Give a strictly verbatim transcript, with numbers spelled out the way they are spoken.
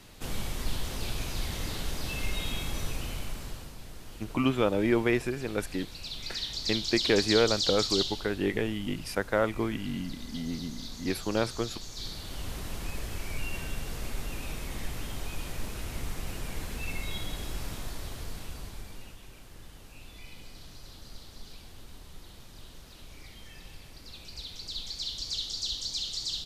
Incluso han habido veces en las que gente que ha sido adelantada a su época llega y, y saca algo y, y, y es un asco en su...